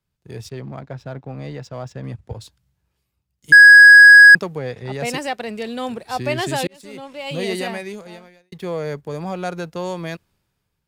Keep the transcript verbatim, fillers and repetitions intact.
Yo decía, yo me voy a casar con ella, esa va a ser mi esposa. Y pues ella apenas sí, se aprendió el nombre, sí, apenas sí, sabía sí, su sí. nombre ahí. No, y ella sea, me dijo, ella me había dicho, eh, podemos hablar de todo menos